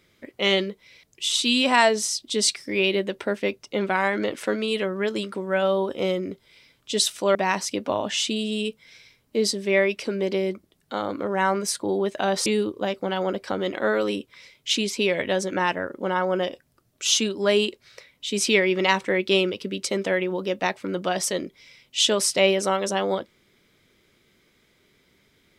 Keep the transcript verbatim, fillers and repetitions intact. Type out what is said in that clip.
And she has just created the perfect environment for me to really grow in just floor basketball. She is very committed um, around the school with us. Like when I want to come in early, she's here. It doesn't matter. When I want to shoot late, she's here. Even after a game, it could be ten thirty. We'll get back from the bus and she'll stay as long as I want.